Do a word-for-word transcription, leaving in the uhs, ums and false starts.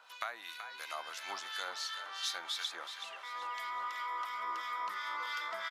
Espai de noves músiques, sensacions.